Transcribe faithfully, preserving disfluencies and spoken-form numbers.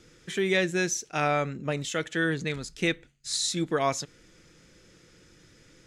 I'll show you guys this. Um, my instructor, his name was Kip. Super awesome.